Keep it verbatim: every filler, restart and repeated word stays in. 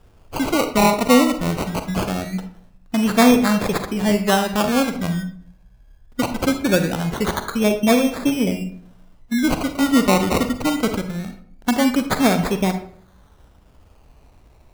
Is it that all sometimes? And he's very anxious to behave well about all of them. He's particularly anxious to create no ill feeling, and wish that everybody should be comfortable, and on good terms again.